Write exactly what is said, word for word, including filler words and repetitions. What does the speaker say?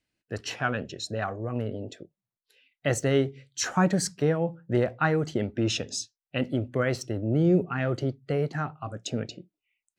the challenges they are running into as they try to scale their IoT ambitions and embrace the new IoT data opportunity